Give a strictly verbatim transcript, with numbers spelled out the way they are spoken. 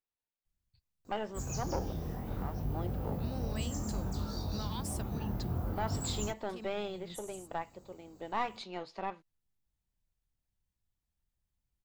Mas as músicas são boas. Nossa, muito boas. Muito. Nossa, muito. Nossa, tinha também, que deixa eu lembrar que eu tô lembrando. Ai, tinha os Tra...